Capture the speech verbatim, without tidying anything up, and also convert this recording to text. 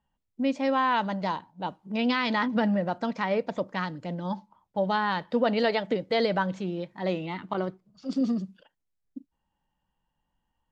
ไม่ใช่ว่ามันจะแบบง่ายๆนะมันเหมือนแบบต้องใช้ประสบการณ์เหมือนกันเนาะเพราะว่าทุกวันนี้เรายังตื่นเต้นเลยบางทีอะไรอย่างเงี้ยพอเรา